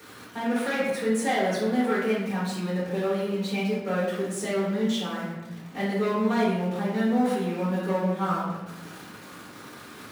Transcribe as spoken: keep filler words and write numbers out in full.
I am afraid the twin sailors will never again come to you in the pearly, enchanted boat with a sail of moonshine, and the golden lady will play no more for you on her golden harp.